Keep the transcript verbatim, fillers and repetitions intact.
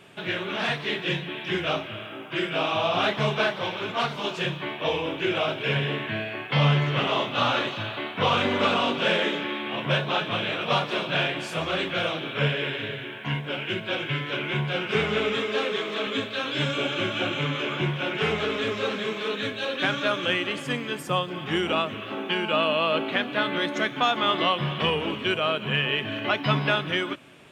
Do-da, do-da, I go back home with a pocket full of tin. Oh, do-da day. Going to run all night, going to run all day. I'll bet my money on a bobtail nag. Somebody bet on the bay. Camptown ladies sing this song. Do-da, do-da. Camptown racetrack five mile long. Oh, do-da day. I come down here with